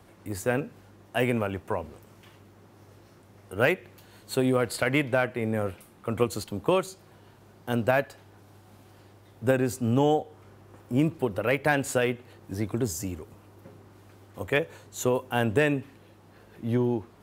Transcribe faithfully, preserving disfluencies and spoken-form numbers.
is an eigenvalue problem, right? So you had studied that in your control system course, and that there is no input, the right hand side is equal to zero, okay? So, and then you